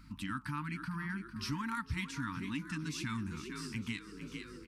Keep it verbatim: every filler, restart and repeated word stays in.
your comedy career? Join our Patreon linked in the show notes and get